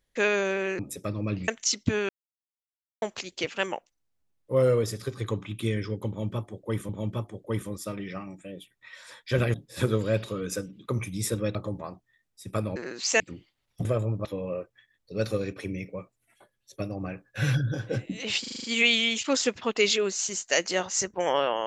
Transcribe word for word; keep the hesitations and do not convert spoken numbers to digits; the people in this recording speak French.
que C'est pas normal du c'est un tout. petit peu compliqué, vraiment. Ouais, ouais, ouais, c'est très très compliqué. Je ne comprends pas pourquoi ils font, comprends pas pourquoi ils font ça, les gens. Enfin, je- j'arrive- ça devrait être, ça- comme tu dis, ça doit être à comprendre. C'est pas normal Euh, c'est du tout. Enfin, vraiment pas, euh, ça doit être réprimé, quoi. C'est pas normal. Et puis, il faut se protéger aussi, c'est-à-dire, c'est bon, euh,